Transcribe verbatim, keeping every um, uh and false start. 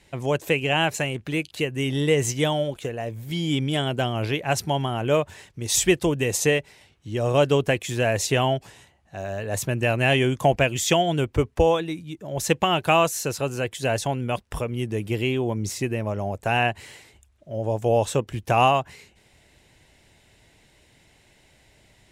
voie de fait grave, ça implique qu'il y a des lésions, que la vie est mise en danger à ce moment-là. Mais suite au décès, il y aura d'autres accusations. Euh, la semaine dernière, il y a eu comparution. On ne peut pas, on ne sait pas encore si ce sera des accusations de meurtre premier degré ou homicide involontaire. On va voir ça plus tard.